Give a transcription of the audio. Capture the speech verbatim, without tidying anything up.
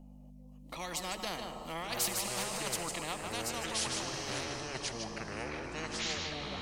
Car's not done. All right, see, it's working out, but that's not what we're doing. It's working out.